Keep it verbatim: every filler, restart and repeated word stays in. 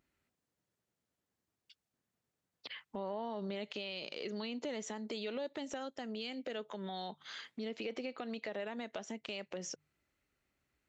Oh, mira que es muy interesante. Yo lo he pensado también, pero como, mira, fíjate que con mi carrera me pasa que pues